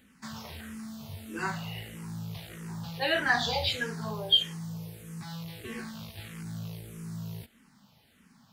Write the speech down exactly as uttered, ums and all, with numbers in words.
Да. Наверное, о женщинах думаешь.